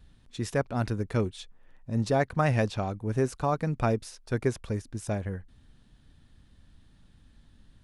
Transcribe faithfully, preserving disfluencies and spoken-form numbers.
She stepped onto the coach, and Jack my Hedgehog with his cock and pipes took his place beside her.